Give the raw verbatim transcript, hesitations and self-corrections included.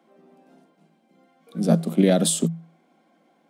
Esatto, clear su.